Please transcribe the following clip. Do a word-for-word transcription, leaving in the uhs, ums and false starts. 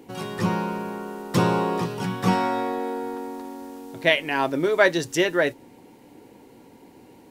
Okay, now the move I just did right